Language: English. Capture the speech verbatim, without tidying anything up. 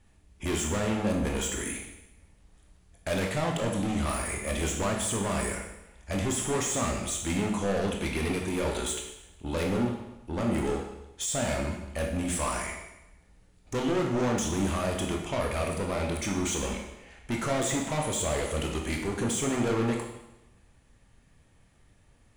His reign and ministry. An account of Lehi and his wife Sariah, and his four sons, being called, beginning at the eldest, Laman, Lemuel, Sam, and Nephi. The Lord warns Lehi to depart out of the land of Jerusalem, because he prophesieth unto the people concerning their iniquity.